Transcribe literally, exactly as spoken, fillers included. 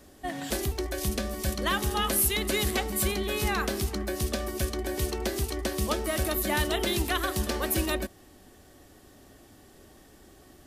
La morsure du reptilien.